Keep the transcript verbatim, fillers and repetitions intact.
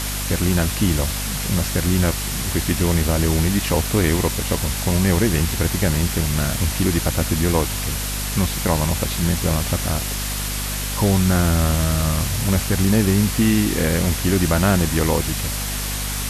sterlina al chilo. Una sterlina in questi giorni vale uno virgola diciotto euro, perciò con, con un euro e venti praticamente una, un chilo di patate biologiche non si trovano facilmente da un'altra parte. Con uh, una sterlina e venti eh, un chilo di banane biologiche.